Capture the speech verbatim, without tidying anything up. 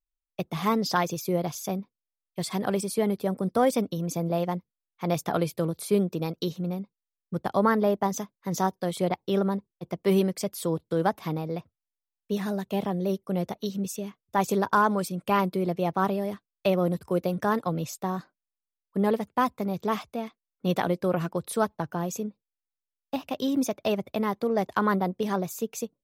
että hän saisi syödä sen. Jos hän olisi syönyt jonkun toisen ihmisen leivän, hänestä olisi tullut syntinen ihminen, mutta oman leipänsä hän saattoi syödä ilman, että pyhimykset suuttuivat hänelle. Pihalla kerran liikkuneita ihmisiä tai sillä aamuisin kääntyileviä varjoja ei voinut kuitenkaan omistaa. Kun ne olivat päättäneet lähteä, niitä oli turha kutsua takaisin. Ehkä ihmiset eivät enää tulleet Amandan pihalle siksi,